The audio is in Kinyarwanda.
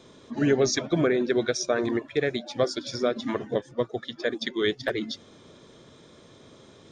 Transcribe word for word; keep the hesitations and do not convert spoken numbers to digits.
Ubuyobozi bw'umurenge bugasanga imipira ari ikibazo kizakemurwa vuba kuko icyari kigoye cyari iki.